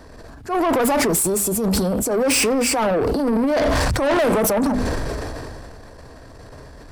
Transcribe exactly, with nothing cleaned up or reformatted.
中国国家主席习近平九月十日上午应约同美国总统